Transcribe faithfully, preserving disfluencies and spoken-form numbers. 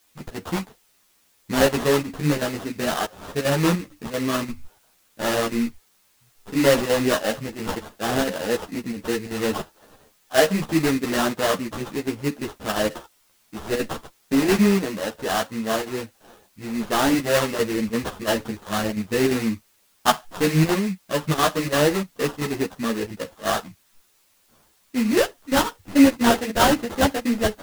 Kritik. Meistens sollen die Kinder ja nicht hinterher abschwärmen, sondern ähm, Kinder wollen ja auch mit der Freiheit ausüben, mit der sie jetzt Altenstudium gelernt haben, sich ihre Wirklichkeit selbst bilden und auf die Art und Weise, wie sie sein wollen, also den Wunsch vielleicht den freien Willen abfinden, auf eine Art und Weise. Das würde ich jetzt mal so hinterfragen. Mhm, ja, ich finde es mal so geil, das ist ja, dass